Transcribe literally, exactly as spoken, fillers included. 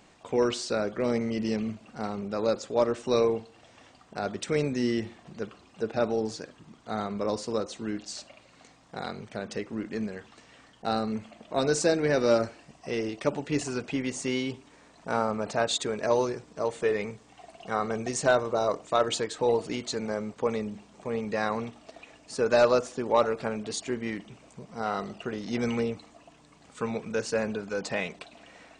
coarse uh, growing medium um, that lets water flow uh, between the, the, the pebbles, um, but also lets roots um, kind of take root in there. Um, on this end we have a, a couple pieces of P V C um, attached to an L, L fitting, um, and these have about five or six holes each in them pointing, pointing down, so that lets the water kind of distribute um, pretty evenly from this end of the tank.